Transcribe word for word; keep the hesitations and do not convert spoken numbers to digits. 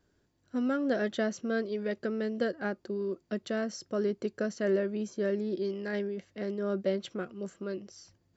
among the adjustments it recommended are to adjust political salaries yearly in line with annual benchmark movements